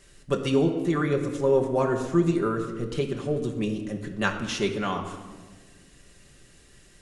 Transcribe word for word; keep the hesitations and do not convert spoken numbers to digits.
But the old theory of the flow of water through the earth had taken hold of me and could not be shaken off.